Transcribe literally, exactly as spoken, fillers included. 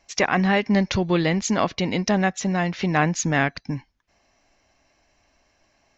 der anhaltenden Turbulenzen auf den internationalen Finanzmärkten.